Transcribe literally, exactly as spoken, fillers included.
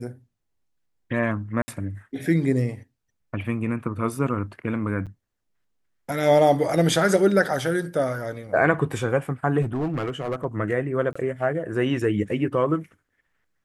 ده كام مثلا؟ ألفين جنيه. ألفين جنيه؟ انت بتهزر ولا بتتكلم بجد؟ انا انا انا مش عايز اقول لك عشان انت يعني. انا كنت شغال في محل هدوم ملوش علاقه بمجالي ولا باي حاجه، زي زي اي طالب.